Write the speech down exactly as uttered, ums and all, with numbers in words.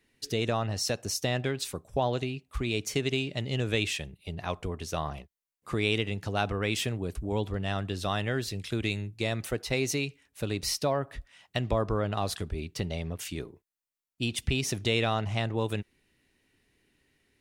Dedan has set the standards for quality, creativity, and innovation in outdoor design. Created in collaboration with world-renowned designers including Gam Fratesi, Philippe Starck, and Barber and Osgerby, to name a few. Each piece of Dedan handwoven